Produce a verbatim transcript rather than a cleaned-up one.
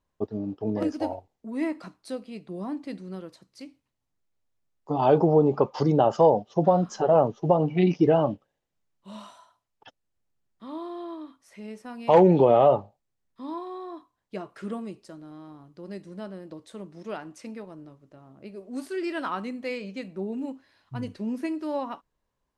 아니, 근데 동네에서. 왜 갑자기 너한테 누나를 찾지? 그 알고 보니까 불이 나서 소방차랑 소방 헬기랑 아, 아, 다 세상에. 온 거야. 아, 야, 그러면 있잖아. 너네 누나는 너처럼 물을 안 챙겨갔나 보다. 이게 웃을 일은 아닌데 이게 너무, 아니, 음. 동생도